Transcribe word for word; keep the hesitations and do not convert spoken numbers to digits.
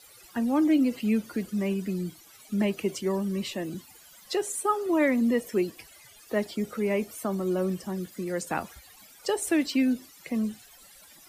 I'm wondering if you could maybe make it your mission, just somewhere in this week, that you create some alone time for yourself, just so that you can